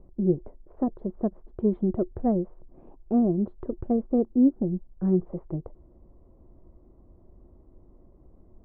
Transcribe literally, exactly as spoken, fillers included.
Yet such a substitution took place, and took place that evening, I insisted.